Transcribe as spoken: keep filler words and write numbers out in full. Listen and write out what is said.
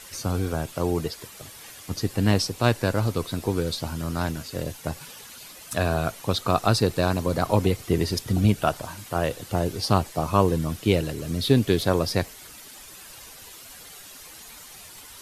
se on hyvä, että uudistetaan. Mutta sitten näissä taiteen rahoituksen kuvioissahan on aina se, että ää, koska asioita ei aina voida objektiivisesti mitata tai, tai saattaa hallinnon kielelle, niin syntyy sellaisia